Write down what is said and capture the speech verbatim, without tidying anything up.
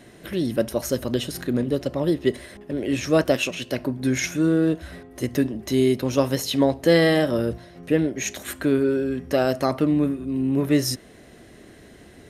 Lui, il va te forcer à faire des choses que même toi t'as pas envie. Puis, je vois, t'as changé ta coupe de cheveux, t'es, t'es ton genre vestimentaire. Euh, puis même, je trouve que t'as, t'as un peu mau mauvaise.